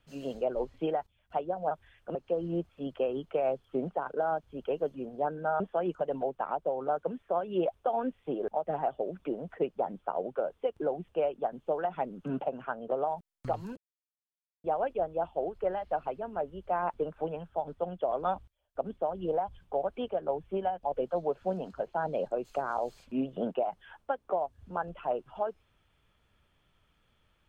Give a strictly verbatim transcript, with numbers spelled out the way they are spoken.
語言嘅老師咧，係因為咁係基於自己嘅選擇啦，自己嘅原因啦，所以佢哋冇打到啦。咁所以當時我哋係好短缺人手嘅，即係老師嘅人數咧係唔平衡嘅咯。咁有一樣嘢好嘅咧，就係因為依家政府已經放鬆咗啦。咁所以咧，嗰啲嘅老師咧，我哋都會歡迎佢翻嚟去教語言嘅。不過問題開